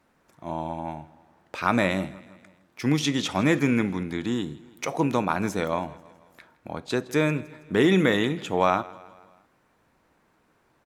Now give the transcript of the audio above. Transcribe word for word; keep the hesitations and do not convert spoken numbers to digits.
어, 밤에 주무시기 전에 듣는 분들이 조금 더 많으세요. 어쨌든 매일매일 저와